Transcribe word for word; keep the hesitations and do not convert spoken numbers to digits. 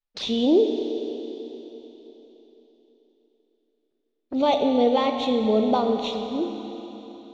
chín. Vậy mười ba trừ bốn bằng chín.